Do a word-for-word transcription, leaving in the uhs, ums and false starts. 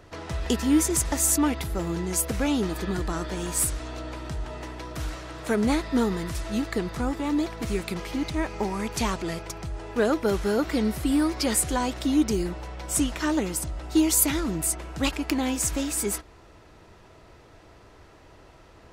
It uses a smartphone as the brain of the mobile base. From that moment, you can program it with your computer or tablet. Robobo can feel just like you do. See colors, hear sounds, recognize faces,